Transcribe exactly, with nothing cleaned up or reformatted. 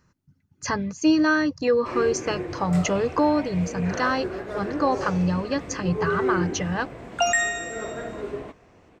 陳師奶要去石塘咀歌連臣街搵個朋友一齊打麻雀